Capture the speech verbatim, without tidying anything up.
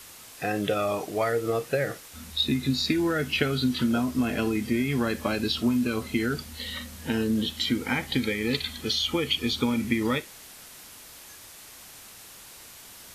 and uh, wire them up there. So you can see where I've chosen to mount my L E D, right by this window here. And to activate it, the switch is going to be right